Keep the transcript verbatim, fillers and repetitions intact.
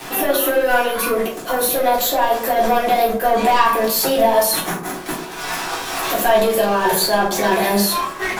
First we wanted to post it up so I could one day go back and see this. If I do get a lot of subs, that is.